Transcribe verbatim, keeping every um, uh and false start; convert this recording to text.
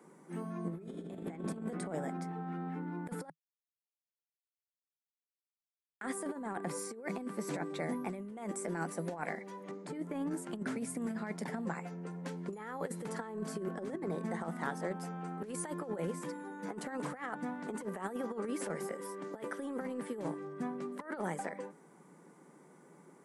Reinventing the toilet. The flood massive amount of sewer infrastructure and immense amounts of water. Two things increasingly hard to come by. Now is the time to eliminate the health hazards, recycle waste, and turn crap into valuable resources like clean burning fuel, fertilizer,